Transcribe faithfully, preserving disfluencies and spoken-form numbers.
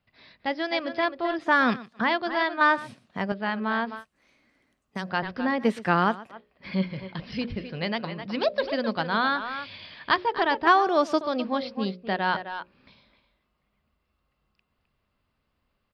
ラジオネームチャンポールさん、おはようございます。おはようございます。なんか暑くないですか？暑いですね。なんかジメッとしてるのかな。朝からタオルを外に干しに行ったら